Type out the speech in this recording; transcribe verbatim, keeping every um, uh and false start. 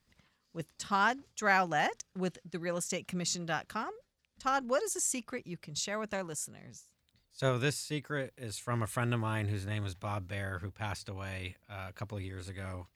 with Todd Drowlett with the real estate commission dot com. Todd, what is a secret you can share with our listeners? So this secret is from a friend of mine whose name is Bob Bear, who passed away uh, a couple of years ago.